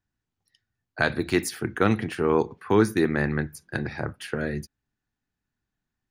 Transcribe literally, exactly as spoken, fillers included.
Advocates for gun control oppose the amendment and have tried.